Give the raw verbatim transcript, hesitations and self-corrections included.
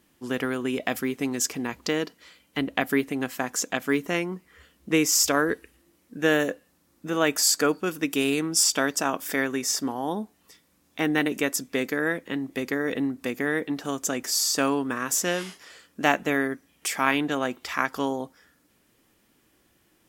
literally everything is connected and everything affects everything. They start, the, the like scope of the game starts out fairly small, and then it gets bigger and bigger and bigger until it's like so massive that they're trying to like tackle